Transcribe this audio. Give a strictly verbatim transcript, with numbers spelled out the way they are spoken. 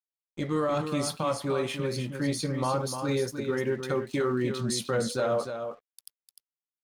Ibaraki's population is increasing modestly as the greater Tokyo region spreads out.